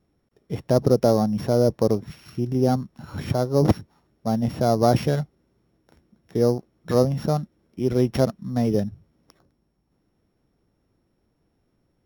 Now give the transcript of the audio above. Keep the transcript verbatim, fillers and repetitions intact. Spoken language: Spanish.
Está protagonizada por Gillian Jacobs, Vanessa Bayer, Theo Robinson y Richard Madden.